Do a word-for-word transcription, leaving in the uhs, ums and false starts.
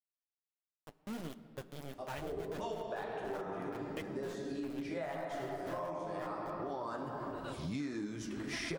I pull back toward you. This eject throws out one used shell.